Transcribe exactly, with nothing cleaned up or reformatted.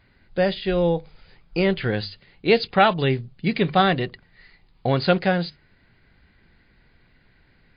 special interest. It's probably, you can find it on some kind of